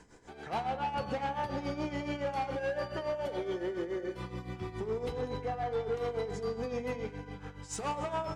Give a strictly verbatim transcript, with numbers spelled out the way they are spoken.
体にあれて振り返れずにその